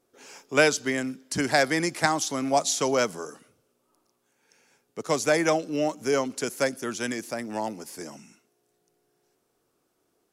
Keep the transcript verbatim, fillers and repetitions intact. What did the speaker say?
lesbian to have any counseling whatsoever because they don't want them to think there's anything wrong with them.